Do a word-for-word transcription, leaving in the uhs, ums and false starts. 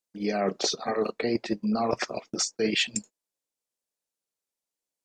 Yards are located north of the station.